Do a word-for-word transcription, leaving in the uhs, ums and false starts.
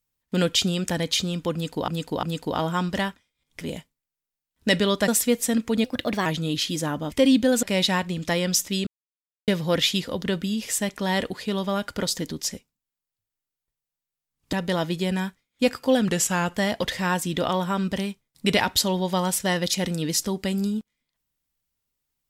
v nočním tanečním podniku Amniku Amniku Alhambra kvě. Nebylo tak zasvěcen poněkud odvážnější zábav, který byl také žádným tajemstvím, že v horších obdobích se Claire uchylovala k prostituci. Ta byla viděna, jak kolem desáté odchází do Alhambry, kde absolvovala své večerní vystoupení